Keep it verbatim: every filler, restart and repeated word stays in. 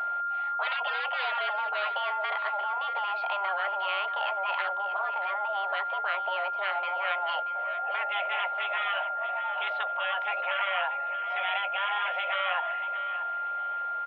उन्हें कहा कि आम आदमी पार्टी अंदर अंदरूनी कलेश इन्ना वध गया है कि इसके आगू बहुत जल्द ही बाकी पार्टियां विच रल मिल जाणगे। मैं देखा सीगा कि सुखपाल सिंह सवेरे कह रहा सीगा